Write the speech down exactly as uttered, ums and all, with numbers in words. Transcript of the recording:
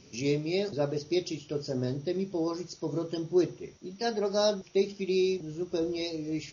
ziemię, zabezpieczyć to cementem i położyć z powrotem płyty. I ta droga w tej chwili zupełnie